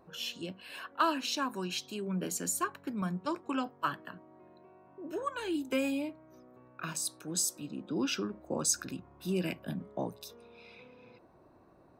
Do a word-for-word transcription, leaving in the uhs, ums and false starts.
roșie. Așa voi ști unde să sap când mă întorc cu lopata. Bună idee, a spus spiritușul cu o sclipire în ochi.